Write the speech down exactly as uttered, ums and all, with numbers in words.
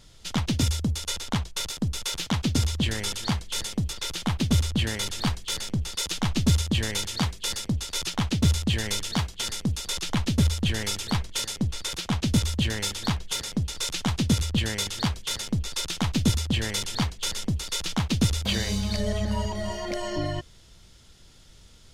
Dreams, dreams, dreams, dreams, dreams, dreams, dreams, dreams, dreams, dreams.